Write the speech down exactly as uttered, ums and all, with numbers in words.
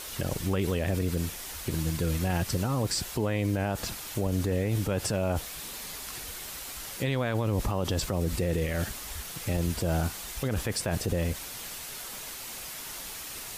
you know, lately I haven't even even been doing that, and I'll explain that one day. But uh, anyway, I want to apologize for all the dead air, and uh, we're going to fix that today.